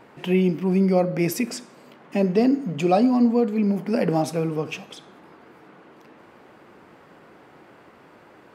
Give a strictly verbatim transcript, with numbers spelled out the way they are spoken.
improving your basics, and then July onward we'll move to the advanced level workshops.